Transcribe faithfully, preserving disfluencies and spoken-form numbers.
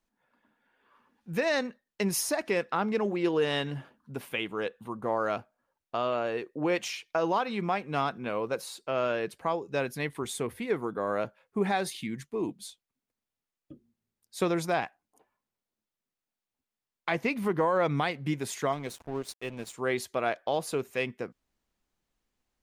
Then in second, I'm going to wheel in the favorite, Vergara, uh, which a lot of you might not know. That's uh, it's probably that it's named for Sofia Vergara, who has huge boobs. So there's that. I think Vergara might be the strongest horse in this race, but I also think that